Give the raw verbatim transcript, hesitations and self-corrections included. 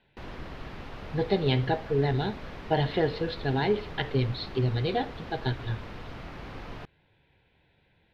No tenien cap problema per a fer els seus treballs a temps i de manera impecable.